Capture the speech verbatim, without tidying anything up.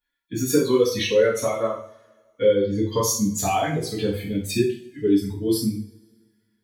Es ist ja so, dass die Steuerzahler äh, diese Kosten zahlen. Das wird ja finanziert über diesen großen